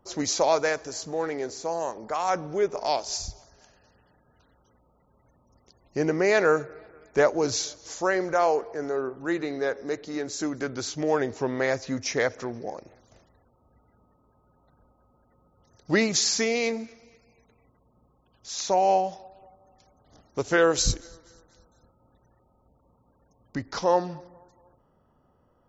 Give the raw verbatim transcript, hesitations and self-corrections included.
We saw that this morning in song. God with us. In a manner that was framed out in the reading that Mickey and Sue did this morning from Matthew chapter one. We've seen Saul, the Pharisee, become